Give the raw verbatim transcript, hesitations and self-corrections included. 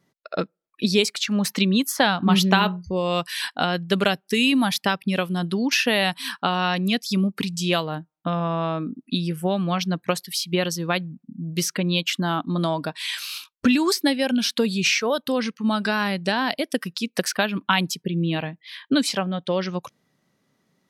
есть к чему стремиться, масштаб mm-hmm. э, доброты, масштаб неравнодушия, э, нет ему предела. Э, и его можно просто в себе развивать бесконечно много. Плюс, наверное, что еще тоже помогает, да, это какие-то, так скажем, антипримеры. Ну, все равно тоже вокруг